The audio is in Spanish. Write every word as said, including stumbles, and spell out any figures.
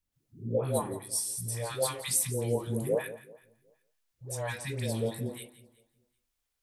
Ouais, zombies. Si un zombie, c'est The Walking Dead. Ça veut dire que zombie.